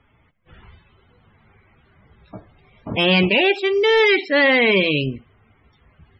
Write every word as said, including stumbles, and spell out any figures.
And that's another thing.